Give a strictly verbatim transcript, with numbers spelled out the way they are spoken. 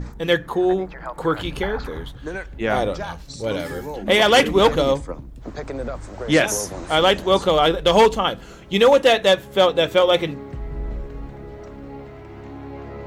And they're cool, quirky characters. Yeah, I don't know. Whatever. Hey, I liked Wilco. I'm picking it up from Grace. Yes, I liked Wilco I, the whole time. You know what that that felt that felt like in